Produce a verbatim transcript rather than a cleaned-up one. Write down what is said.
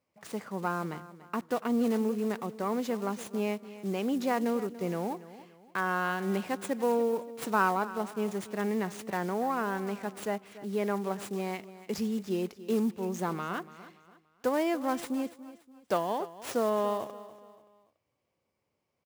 jak se chováme. A to ani nemluvíme o tom, že vlastně nemít žádnou rutinu a nechat sebou cválat vlastně ze strany na stranu a nechat se jenom vlastně řídit impulzama, to je vlastně to, co